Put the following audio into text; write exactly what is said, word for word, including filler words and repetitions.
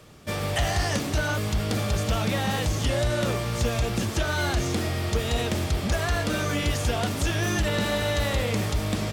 End up as long as you turn to dust with memories of today.